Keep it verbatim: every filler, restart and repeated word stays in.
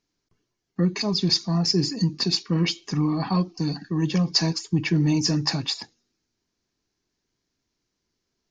Burkell's response is interspersed throughout the original text which remains untouched.